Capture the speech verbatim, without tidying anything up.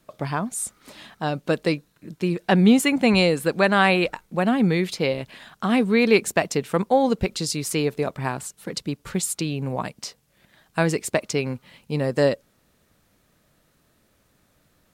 Opera House. Uh, but the the amusing thing is that when I when I moved here, I really expected from all the pictures you see of the Opera House for it to be pristine white. I was expecting, you know, the